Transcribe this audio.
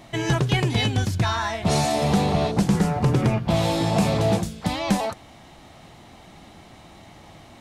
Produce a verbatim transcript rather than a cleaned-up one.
Looking in the sky.